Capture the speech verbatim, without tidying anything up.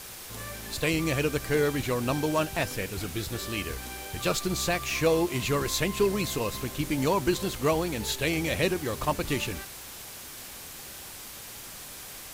Staying ahead of the curve is your number one asset as a business leader. The Justin Sachs Show is your essential resource for keeping your business growing and staying ahead of your competition.